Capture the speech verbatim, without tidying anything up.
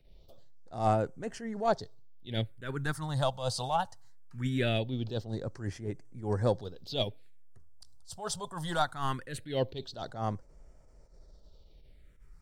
uh, make sure you watch it. You know, that would definitely help us a lot. We uh, we would definitely appreciate your help with it. So, sportsbook review dot com, S B R picks dot com.